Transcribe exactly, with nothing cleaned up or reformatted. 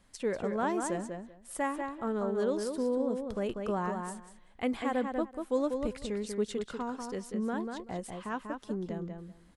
Sister Eliza sat on a little stool of plate glass and had a book full of pictures which had cost as much as half a kingdom.